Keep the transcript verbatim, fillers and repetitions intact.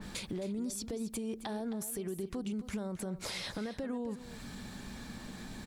La municipalité a annoncé le dépôt d'une plainte. Un appel au